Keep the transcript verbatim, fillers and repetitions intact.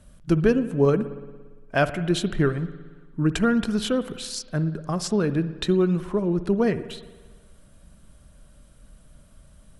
The bit of wood, after disappearing, returned to the surface and oscillated to and fro with the waves.